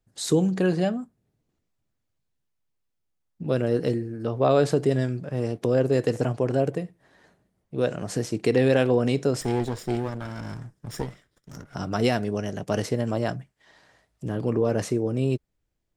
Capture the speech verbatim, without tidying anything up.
Zoom creo que se llama. Bueno, el- el- los vagos esos tienen eh, el poder de teletransportarte. Y bueno, no sé si quieres ver algo bonito, si ellos se iban a, no sé, a Miami, ponerle, aparecían en Miami, en algún lugar así bonito.